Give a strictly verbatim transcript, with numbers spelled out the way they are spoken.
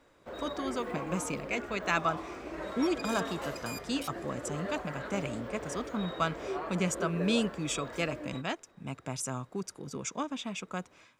Fotózok, meg beszélek egyfolytában. Úgy alakítottam ki a polcainkat, meg a tereinket az otthonunkban, hogy ezt a ménkű sok gyerekkönyvet, meg persze a kuckózós olvasásokat